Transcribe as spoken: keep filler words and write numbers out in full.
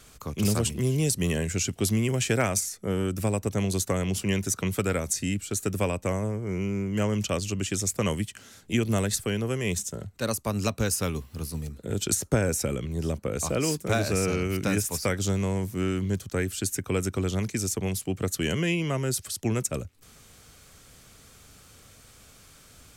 czasami. No właśnie, nie, nie zmieniają się szybko. Zmieniła się raz. Dwa lata temu zostałem usunięty z Konfederacji. Przez te dwa lata miałem czas, żeby się zastanowić i odnaleźć swoje nowe miejsce. Teraz pan dla P S L u, rozumiem. Czy z P S L-em, nie dla P S L u. A, Także jest sposób. tak, że no, my tutaj wszyscy koledzy, koleżanki ze sobą współpracujemy i mamy wspólne cele.